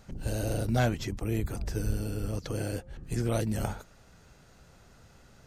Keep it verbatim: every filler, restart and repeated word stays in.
najveći projekat, a to je izgradnja